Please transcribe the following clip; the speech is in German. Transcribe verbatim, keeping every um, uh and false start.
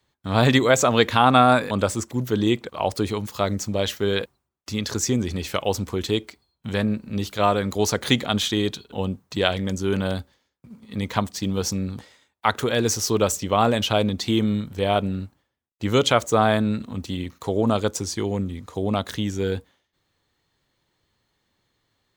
Weil die U S-Amerikaner, und das ist gut belegt, auch durch Umfragen zum Beispiel, die interessieren sich nicht für Außenpolitik, wenn nicht gerade ein großer Krieg ansteht und die eigenen Söhne in den Kampf ziehen müssen. Aktuell ist es so, dass die wahlentscheidenden Themen werden die Wirtschaft sein und die Corona-Rezession, die Corona-Krise.